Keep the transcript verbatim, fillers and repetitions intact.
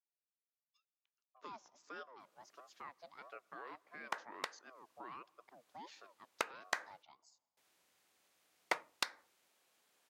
This settlement was constructed under five contracts and required the completion of ten legends.